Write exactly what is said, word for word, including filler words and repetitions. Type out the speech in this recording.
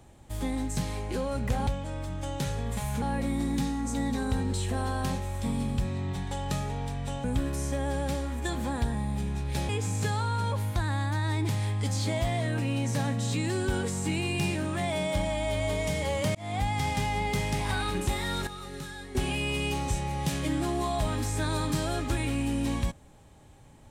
Your God, gardens and untrod thing, roots of the vine, it's so fine. The cherries are juicy red. I'm down on my knees in the warm summer breeze.